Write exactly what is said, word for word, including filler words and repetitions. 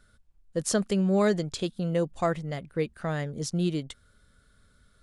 that something more than taking no part in that great crime is needed